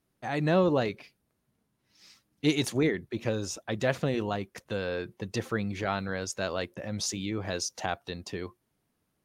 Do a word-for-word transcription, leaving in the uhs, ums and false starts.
I know, like, it, it's weird because I definitely like the the differing genres that like the M C U has tapped into.